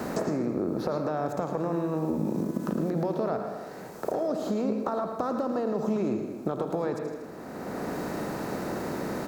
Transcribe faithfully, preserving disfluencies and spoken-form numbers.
σαράντα επτά χρονών, μην πω τώρα. Όχι, αλλά πάντα με ενοχλεί, να το πω έτσι.